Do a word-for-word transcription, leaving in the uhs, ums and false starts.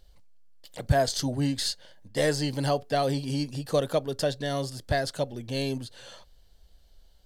the past two weeks. Dez even helped out. He he he caught a couple of touchdowns this past couple of games.